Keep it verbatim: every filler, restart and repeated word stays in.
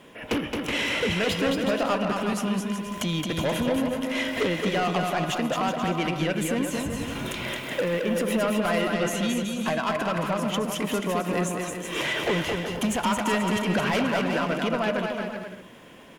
Ich möchte heute Abend begrüßen die Betroffenen, die ja auf eine bestimmte Art Privilegierte sind. Insofern, weil über sie eine Akte beim Verfassungsschutz geführt worden ist und diese Akte nicht im Geheimen an den Arbeitgeber weitergeht.